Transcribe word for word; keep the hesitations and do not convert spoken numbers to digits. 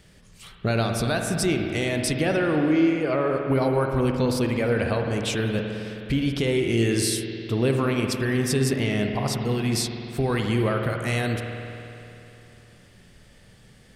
Right on. So that's the team, and together we are we all work really closely together to help make sure that P D K is delivering experiences and possibilities for you, our and